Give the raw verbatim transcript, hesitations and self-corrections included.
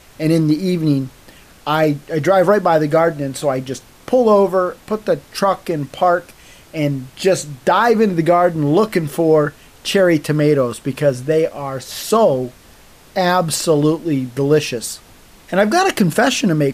and in the evening, I, I drive right by the garden, and so I just pull over, put the truck in park, and just dive into the garden looking for cherry tomatoes because they are so absolutely delicious. And I've got a confession to make